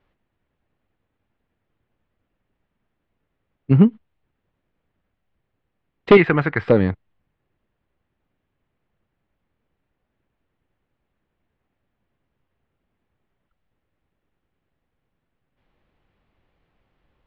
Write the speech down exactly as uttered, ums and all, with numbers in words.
Ujú. Sí, se me hace que está bien.